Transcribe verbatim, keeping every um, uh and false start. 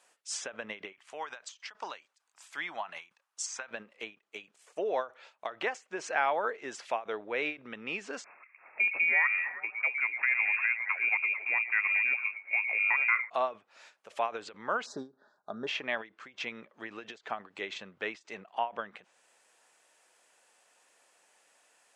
seven eight eight four. That's eight eight eight, three one eight, seven eight eight four. Our guest this hour is Father Wade Menezes. Of the Fathers of Mercy, a missionary preaching religious congregation based in Auburn, Kentucky.